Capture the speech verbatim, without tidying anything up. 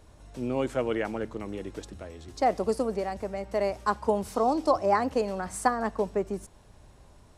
noi favoriamo l'economia di questi paesi. Certo, questo vuol dire anche mettere a confronto e anche in una sana competizione